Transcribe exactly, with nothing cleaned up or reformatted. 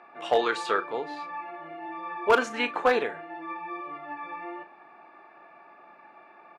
Polar circles. What is the equator?